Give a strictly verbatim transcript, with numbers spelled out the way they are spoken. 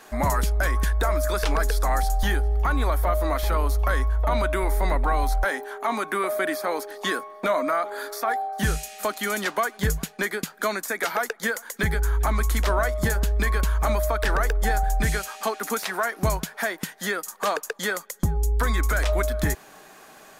Mars, ayy, diamonds glisten like the stars, yeah. I need like five for my shows, ayy. I'ma do it for my bros, ayy. I'ma do it for these hoes, yeah. No, I'm not, psych, yeah. Fuck you and your bike, yeah. Nigga, gonna take a hike, yeah. Nigga, I'ma keep it right, yeah. Nigga, I'ma fuck it right, yeah. Nigga, hold the pussy right, whoa, hey, yeah, uh, yeah. Bring it back with the dick.